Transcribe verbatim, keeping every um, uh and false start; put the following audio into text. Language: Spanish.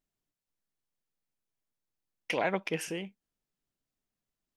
Claro que sí.